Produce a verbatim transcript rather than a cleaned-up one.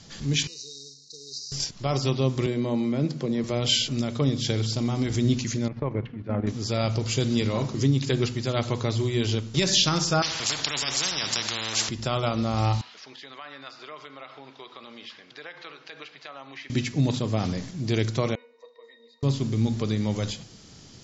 Myślę, że to jest bardzo dobry moment, ponieważ na koniec czerwca mamy wyniki finansowe szpitali za poprzedni rok. Wynik tego szpitala pokazuje, że jest szansa wyprowadzenia tego szpitala na funkcjonowanie na zdrowym rachunku ekonomicznym. Dyrektor tego szpitala musi być umocowany dyrektorem w odpowiedni sposób, by mógł podejmować